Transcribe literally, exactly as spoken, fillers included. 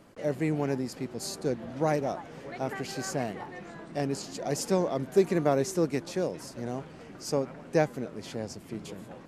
Every one of these people stood right up after she sang. And it's, I still, I'm thinking about it, I still get chills, you know? So definitely she has a feature.